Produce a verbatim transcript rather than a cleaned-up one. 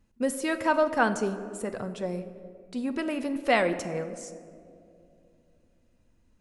Monsieur Cavalcanti, said André, do you believe in fairy tales?